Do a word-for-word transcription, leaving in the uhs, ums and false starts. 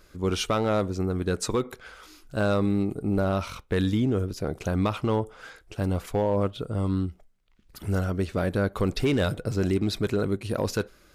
wurde schwanger, wir sind dann wieder zurück ähm, nach Berlin oder beziehungsweise Kleinmachnow, kleiner Vorort. Ähm, und dann habe ich weiter containert, also Lebensmittel wirklich aus der